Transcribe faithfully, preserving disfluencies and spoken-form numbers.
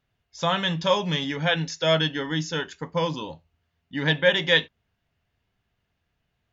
Simon told me you hadn't started your research proposal. You had better get